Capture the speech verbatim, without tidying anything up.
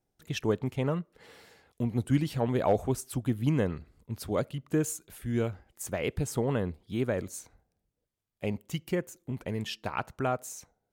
gestalten können. Und natürlich haben wir auch was zu gewinnen. Und zwar gibt es für zwei Personen jeweils ein Ticket und einen Startplatz